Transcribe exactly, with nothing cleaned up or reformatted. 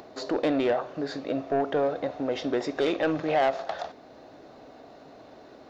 to India. This is the importer information basically, and we have